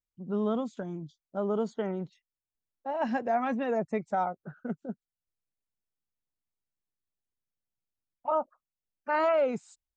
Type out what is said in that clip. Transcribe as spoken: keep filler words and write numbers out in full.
It's a little strange. A little strange. that reminds me of that TikTok. Oh, hey,